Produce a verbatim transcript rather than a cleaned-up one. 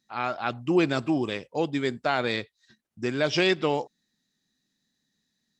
ha, ha due nature, o diventare dell'aceto